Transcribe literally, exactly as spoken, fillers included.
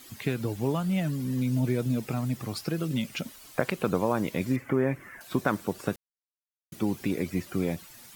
Aké dovolanie, mimoriadny opravný prostriedok, niečo? Takéto dovolanie existuje. Sú tam v podstate, existuje